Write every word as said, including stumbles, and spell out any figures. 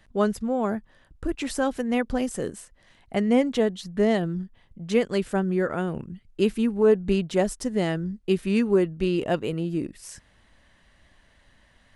Once more, put yourself in their places, and then judge them gently from your own, if you would be just to them, if you would be of any use.